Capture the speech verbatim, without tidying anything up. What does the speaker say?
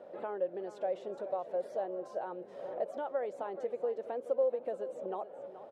Current administration took office, and um, it's not very scientifically defensible because it's not